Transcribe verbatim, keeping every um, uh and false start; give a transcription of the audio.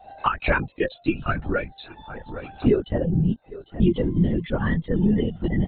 I can't get dehydrated. You're telling me you don't know trying to live with an